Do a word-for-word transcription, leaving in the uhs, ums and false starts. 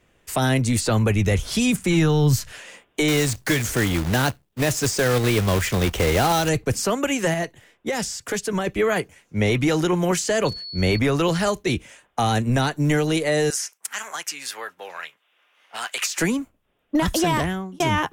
find you somebody that he feels is good for you, not necessarily emotionally chaotic, but somebody that, yes, Kristen might be right, maybe a little more settled, maybe a little healthy, uh, not nearly as, I don't like to use the word boring, uh, extreme, no, ups yeah, and downs. Yeah, and,